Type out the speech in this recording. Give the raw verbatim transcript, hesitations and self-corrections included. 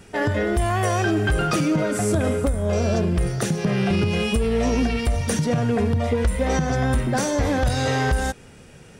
Tangan jiwa sabar menunggu jalur pegatan.